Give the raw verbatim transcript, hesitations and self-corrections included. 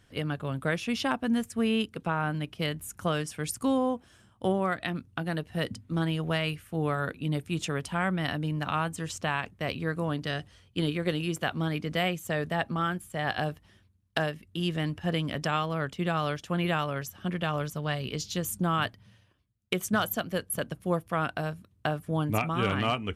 Am I going grocery shopping this week, buying the kids clothes for school, or am I going to put money away for, you know, future retirement? I mean, the odds are stacked that you're going to, you know, you're going to use that money today. So that mindset of of even putting a dollar or two dollars, twenty dollars, one hundred dollars away is just not, it's not something that's at the forefront of, of one's not, mind. Yeah, not in the